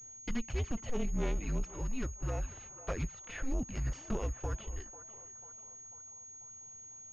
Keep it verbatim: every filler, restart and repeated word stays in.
In the case of Teddy Romeo, it's only a bluff, but it's true and it's so unfortunate.